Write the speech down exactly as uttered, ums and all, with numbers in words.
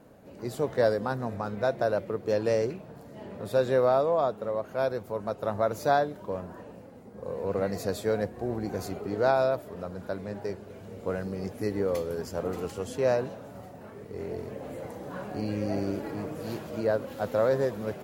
Eso que además nos mandata la propia ley, nos ha llevado a trabajar en forma transversal con organizaciones públicas y privadas, fundamentalmente con el Ministerio de Desarrollo Social, eh, y, y, y a, a través de nuestra